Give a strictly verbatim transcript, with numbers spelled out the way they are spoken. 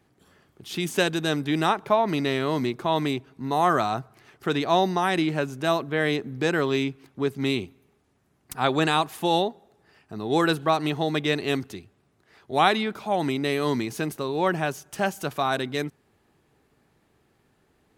But she said to them, "Do not call me Naomi, call me Mara, for the Almighty has dealt very bitterly with me. I went out full, and the Lord has brought me home again empty. Why do you call me Naomi, since the Lord has testified against